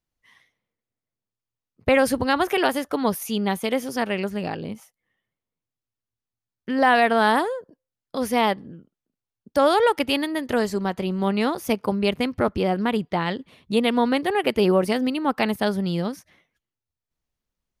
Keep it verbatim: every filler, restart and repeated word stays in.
Pero supongamos que lo haces como sin hacer esos arreglos legales. La verdad, o sea, todo lo que tienen dentro de su matrimonio se convierte en propiedad marital, y en el momento en el que te divorcias, mínimo acá en Estados Unidos